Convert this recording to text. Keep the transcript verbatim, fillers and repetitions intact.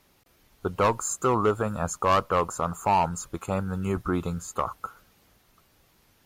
The dogs still living as guard dogs on farms became the new breeding stock.